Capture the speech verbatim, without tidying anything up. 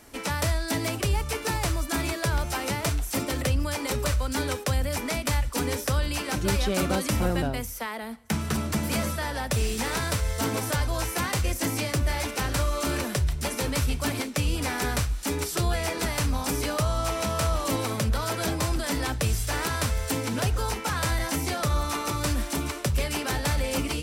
D J Buzz Promo. Fiesta latina, vamos a gozar que se sienta el calor. Desde México a Argentina, sube la emoción. Todo el mundo en la pista, no hay comparación. Que viva la alegría.